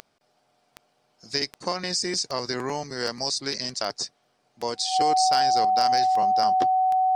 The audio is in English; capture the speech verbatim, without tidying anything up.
The cornices of the room were mostly intact, but showed signs of damage from damp.